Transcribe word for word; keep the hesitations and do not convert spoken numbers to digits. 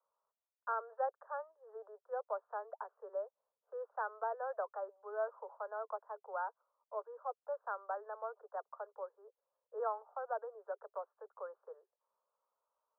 আমজাদ খান যি দ্বিতীয় পছন্দ আছিলে সেই চাম্বালৰ ডকাইতবোৰৰ শোষণৰ কথা কোৱা অভিশপ্ত চাম্বাল নামৰ কিতাপখন পঢ়ি এই অংশৰ বাবে নিজকে প্ৰস্তুত কৰিছিল।